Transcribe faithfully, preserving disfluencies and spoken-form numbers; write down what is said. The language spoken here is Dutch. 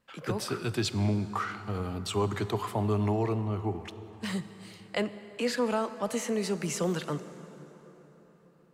Ik ook. Het, het is Munch. Uh, zo heb ik het toch van de Noren uh, gehoord. En eerst en vooral, wat is er nu zo bijzonder aan